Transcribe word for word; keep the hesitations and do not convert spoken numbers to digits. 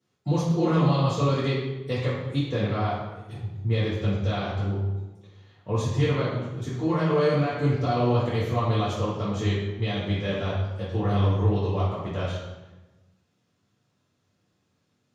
musta urheilumaailmassa on jotenkin ehkä itseäni vähän mietittänyt tää, että kun ollut sit hirveä, sit kun urheilu ei ole näkynyt tai ollut ehkä niin flamilaista ollut tämmösiä mielipiteitä, että et urheilun ruutu vaikka pitäisi